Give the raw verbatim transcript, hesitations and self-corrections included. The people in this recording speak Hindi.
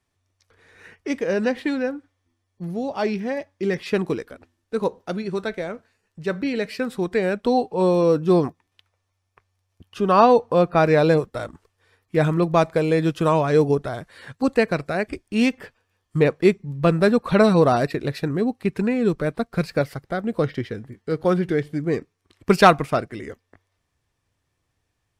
एक नेक्स्ट न्यूज है, वो आई है इलेक्शन को लेकर। देखो अभी होता क्या है, जब भी इलेक्शंस होते हैं तो जो चुनाव कार्यालय होता है, या हम लोग बात कर लें जो चुनाव आयोग होता है, वो तय करता है कि एक एक बंदा जो खड़ा हो रहा है इलेक्शन में वो कितने रुपए तक खर्च कर सकता है अपनी कॉन्स्टिट्यूएंसी कॉन्स्टिट्यूएंसी में प्रचार प्रसार के लिए।